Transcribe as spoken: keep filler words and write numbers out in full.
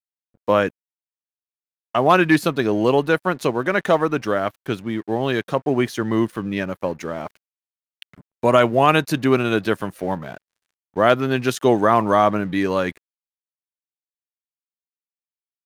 but I want to do something a little different. So we're going to cover the draft because we we're only a couple weeks removed from the N F L draft. But I wanted to do it in a different format. Rather than just go round robin and be like,